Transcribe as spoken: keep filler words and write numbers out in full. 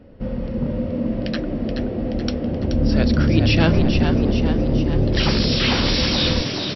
So it's creature.